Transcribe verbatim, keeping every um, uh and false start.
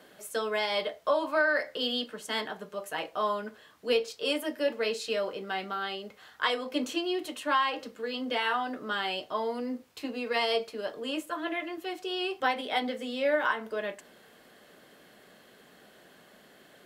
I still read over eighty percent of the books I own, which is a good ratio in my mind. I will continue to try to bring down my own to be read to at least one hundred fifty. By the end of the year, I'm going to